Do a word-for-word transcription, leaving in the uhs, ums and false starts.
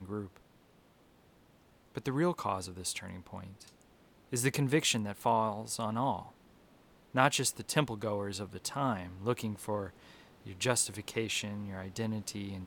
group. But the real cause of this turning point is the conviction that falls on all, not just the temple goers of the time looking for your justification, your identity, and